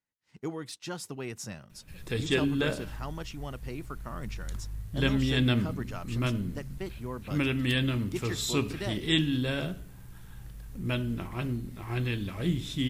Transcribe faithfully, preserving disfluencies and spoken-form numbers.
It works just the way it sounds. You tell Progressive how much you want to pay for car insurance, and they'll show you coverage options that fit your budget. Get your quote today. من عن عن العيش